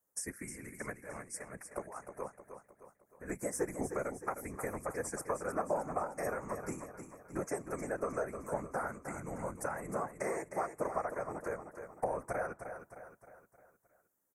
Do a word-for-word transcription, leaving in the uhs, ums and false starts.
questi figli che mettiamo insieme tutto quanto. Le richieste di Cooper affinché non facesse esplodere la bomba erano di duecentomila dollari in contanti in uno zaino e quattro paracadute, oltre al